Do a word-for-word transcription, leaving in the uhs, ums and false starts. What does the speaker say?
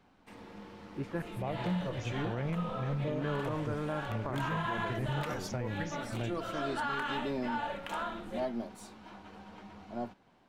Barton is a foreign member no longer of the Norwegian Academy of Science. Two of them is made in magnets. And